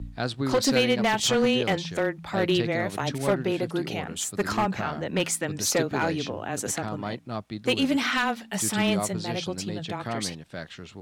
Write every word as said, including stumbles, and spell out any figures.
As we cultivated naturally and third-party verified for beta-glucans, the compound that makes them so valuable as a supplement. They even have a science and medical team of doctors